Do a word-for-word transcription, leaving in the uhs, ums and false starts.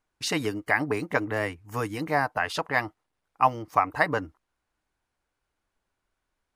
xây dựng cảng biển Cần Đề vừa diễn ra tại Sóc Trăng. Ông Phạm Thái Bình.